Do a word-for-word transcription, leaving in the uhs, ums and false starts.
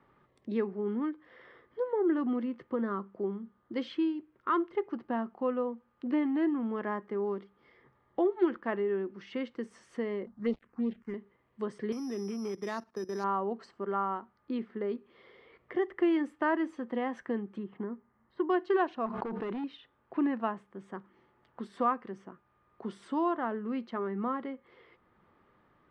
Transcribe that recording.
Eu unul nu m-am lămurit până acum, deși am trecut pe acolo de nenumărate ori. Omul care reușește să se descurce, văslind în linie dreaptă de la Oxford la Iffley, cred că e în stare să trăiască în tihnă, sub același acoperiș, cu nevastă sa, cu soacră sa, cu sora lui cea mai mare